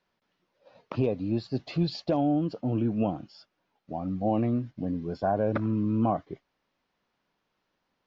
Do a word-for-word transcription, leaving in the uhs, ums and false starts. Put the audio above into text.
He had used the two stones only once, one morning when he was at a market.